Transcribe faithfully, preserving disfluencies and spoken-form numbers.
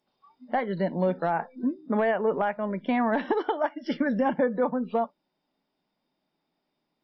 That just didn't look right. The way it looked like on the camera, it looked like she was down there doing something.